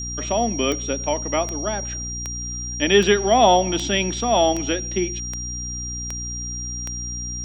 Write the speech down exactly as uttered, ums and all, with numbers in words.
songbooks that talk about the rapture? And is it wrong to sing songs that teach